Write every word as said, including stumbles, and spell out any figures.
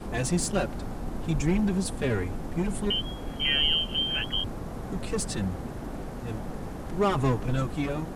As he slept, he dreamed of his fairy, beautiful, who kissed him. And bravo, Pinocchio!